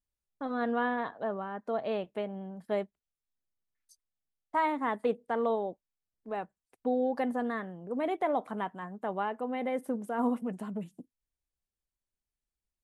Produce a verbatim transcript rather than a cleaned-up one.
ประมาณว่าแบบว่าตัวเอกเป็นเคยใช่ค่ะติดตลกแบบปูกันสนั่นก็ไม่ได้ตลกขนาดนั้นแต่ว่าก็ไม่ได้ซึมเศร้าเหมือนจอห์นวิก